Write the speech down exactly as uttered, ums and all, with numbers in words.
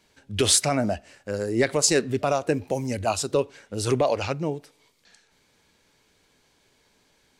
dostaneme. Jak vlastně vypadá ten poměr? Dá se to zhruba odhadnout?